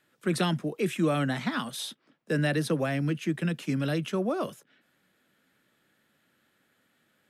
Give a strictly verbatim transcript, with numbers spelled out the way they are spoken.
For example, if you own a house, then that is a way in which you can accumulate your wealth.